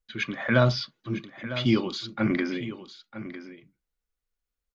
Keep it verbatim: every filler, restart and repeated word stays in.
zwischen Hellas und Epirus angesehen.